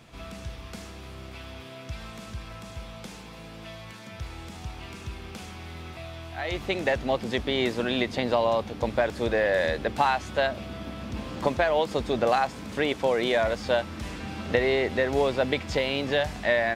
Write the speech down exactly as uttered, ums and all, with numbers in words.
I think that MotoGP has really changed a lot compared to the, the past. Compared also to the last three, four years, uh, there, there was a big change. Uh,